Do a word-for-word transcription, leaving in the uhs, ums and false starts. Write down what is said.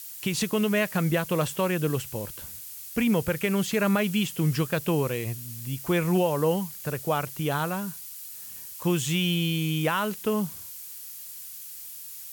che secondo me ha cambiato la storia dello sport. Primo perché non si era mai visto un giocatore di quel ruolo, tre quarti ala, così alto,